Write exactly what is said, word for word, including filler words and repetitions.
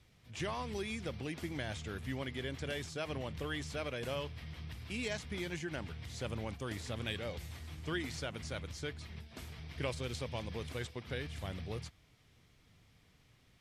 John Lee, the bleeping master. If you want to get in today, seven one three, seven eight zero, E S P N is your number, seven one three, seven eight zero, three seven seven six. You can also hit us up on the Blitz Facebook page. Find the Blitz.